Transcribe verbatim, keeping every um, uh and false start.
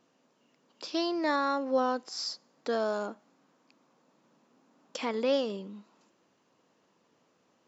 Tina was the Calais.